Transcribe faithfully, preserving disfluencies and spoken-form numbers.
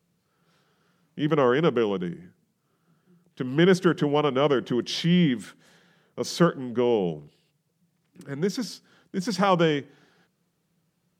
even our inability to minister to one another to achieve a certain goal. And this is this is how they